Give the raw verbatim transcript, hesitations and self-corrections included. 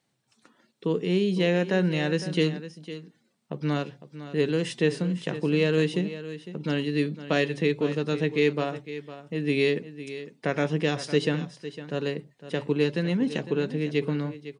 তো এই জায়গাটার নিয়ারেস্ট যে আপনার রেলওয়ে স্টেশন চাকুলিয়া রয়েছে, আপনারা যদি বাইরে থেকে কলকাতা থেকে বা এদিকে টাটা থেকে আসতে চান তাহলে চাকুলিয়াতে নেমে চাকুলিয়া থেকে যে কোনো